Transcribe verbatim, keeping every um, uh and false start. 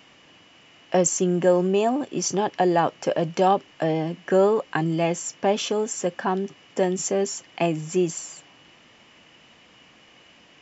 A single male is not allowed to adopt A girl unless special circumstances exist